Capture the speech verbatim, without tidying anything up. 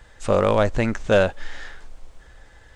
photo. I think the